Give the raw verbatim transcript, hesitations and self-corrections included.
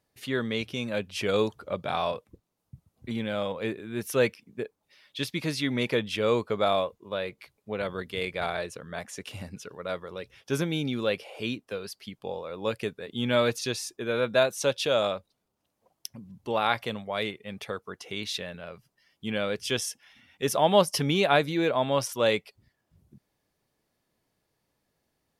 if you're making a joke about, you know, it, it's like just because you make a joke about like whatever gay guys or Mexicans or whatever, like doesn't mean you like hate those people or look at that. You know, it's just that, that's such a black and white interpretation of, you know, it's just it's almost, to me, I view it almost like